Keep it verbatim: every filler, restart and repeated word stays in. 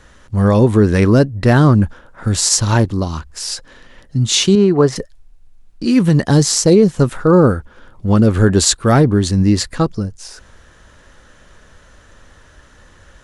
Moreover, they let down her side locks, and she was even as saith of her one of her describers in these couplets.